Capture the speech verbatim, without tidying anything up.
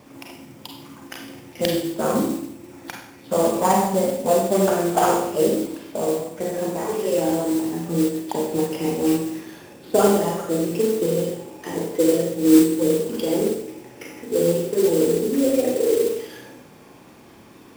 and from. So that's it, one point one eight. So I'm going to come back here and that's my count one. So I'm back where you can see it at the new weight again. Wait, wait, wait.